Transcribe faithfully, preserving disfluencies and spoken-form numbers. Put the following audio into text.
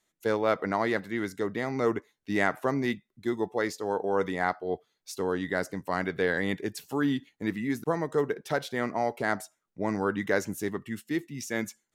fill up. And all you have to do is go download the app from the Google Play Store or the Apple Store. You guys can find it there, and it's free. And if you use the promo code touchdown, all caps, one word, you guys can save up to fifty cents